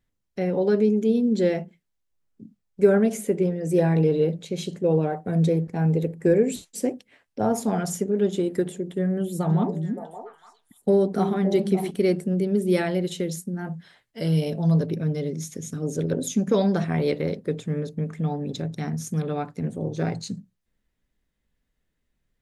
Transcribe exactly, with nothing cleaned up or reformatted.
E, olabildiğince görmek istediğimiz yerleri çeşitli olarak önceliklendirip görürsek daha sonra sivil hocayı götürdüğümüz zaman o daha önceki fikir edindiğimiz yerler içerisinden e, ona da bir öneri listesi hazırlarız. Çünkü onu da her yere götürmemiz mümkün olmayacak yani sınırlı vaktimiz olacağı için.